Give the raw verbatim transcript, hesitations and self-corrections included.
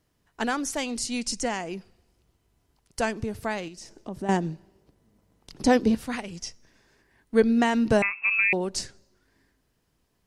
And I'm saying to you today, don't be afraid of them. Don't be afraid. Remember the Lord.